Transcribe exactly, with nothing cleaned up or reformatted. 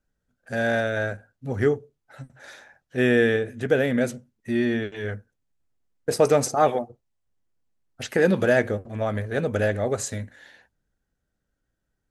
é, no Rio, e- de Belém mesmo. E pessoas dançavam, acho que é Leno Brega o nome, Leno Brega, algo assim.